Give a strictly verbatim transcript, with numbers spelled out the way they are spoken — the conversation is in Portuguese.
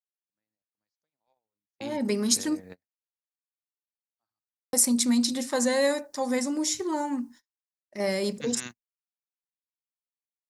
Enfim, É bem mais tranquilo. é Recentemente de fazer talvez um mochilão, é ir para os Uhum.